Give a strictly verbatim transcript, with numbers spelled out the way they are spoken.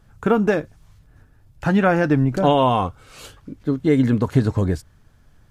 그런데 단일화해야 됩니까? 어, 좀 얘기를 좀 더 계속하겠습니다.